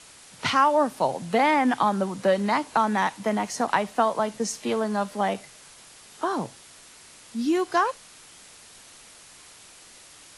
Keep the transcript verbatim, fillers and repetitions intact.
powerful. Then on the the neck on that the next hill, I felt like this feeling of like, oh, you got